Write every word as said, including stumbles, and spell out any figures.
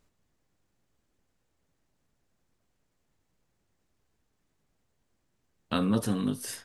Anlat anlat.